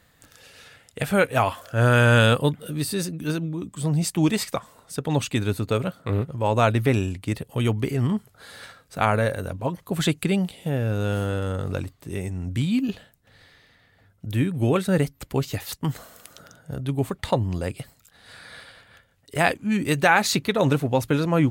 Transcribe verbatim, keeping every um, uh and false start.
Jeg føler, ja. Eh, og hvis vi, sånn historisk da, ser på norske idrettsutøvere, mm. hva det er de velger å jobbe innen, så er det, det er bank og forsikring, eh, det er litt innen bil. Du går liksom rett på kjeften. Du går for tannlege. Jeg, det er sikkert andre fotballspillere som har gjort